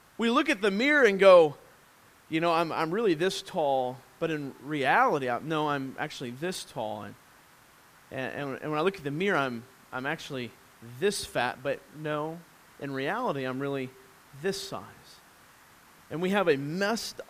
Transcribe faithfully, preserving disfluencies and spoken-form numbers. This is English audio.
We look at the mirror and go, you know, I'm I'm really this tall, but in reality, I, no, I'm actually this tall. And, and and when I look at the mirror, I'm I'm actually this fat, but no, in reality, I'm really this size. And we have a messed